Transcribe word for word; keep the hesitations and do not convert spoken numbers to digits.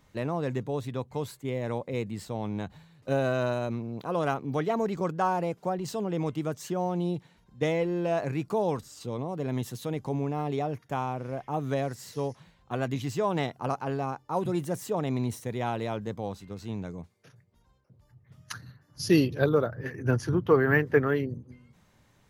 le no, del deposito costiero Edison. Ehm, allora, vogliamo ricordare quali sono le motivazioni del ricorso, no, delle amministrazioni comunali al T A R avverso alla decisione, alla, alla autorizzazione ministeriale al deposito, Sindaco? Sì, allora, innanzitutto ovviamente noi